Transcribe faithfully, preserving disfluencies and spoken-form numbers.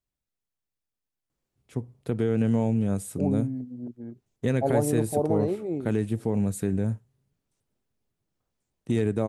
Çok da bir önemi olmuyor aslında. Oy. Yine Kayseri Alanya'nın forma Spor neymiş? kaleci formasıyla. Diğeri de